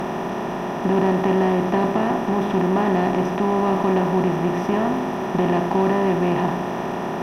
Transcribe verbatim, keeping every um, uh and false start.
Durante la etapa musulmana estuvo bajo la jurisdicción de la Cora de Beja.